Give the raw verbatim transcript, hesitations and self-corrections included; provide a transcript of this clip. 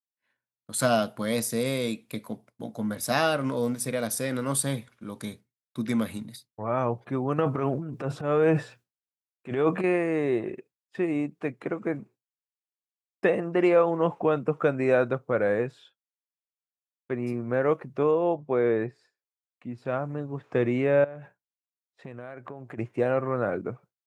O sea, puede ser que co o conversar, ¿no? ¿Dónde sería la cena? No sé, lo que tú te imagines. Wow, qué buena pregunta, ¿sabes? Creo que sí, te creo que tendría unos cuantos candidatos para eso. Primero que todo, pues quizás me gustaría cenar con Cristiano Ronaldo.